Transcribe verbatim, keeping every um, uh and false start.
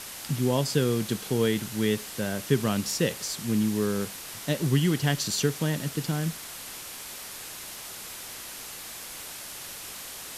you also deployed with uh, Fibron six when you were... Uh, were you attached to Surflant at the time?